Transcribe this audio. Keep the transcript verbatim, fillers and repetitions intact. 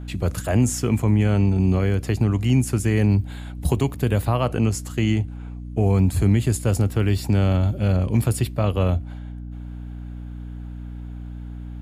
über Trends zu informieren, neue Technologien zu sehen, Produkte der Fahrradindustrie. Und für mich ist das natürlich eine äh, unverzichtbare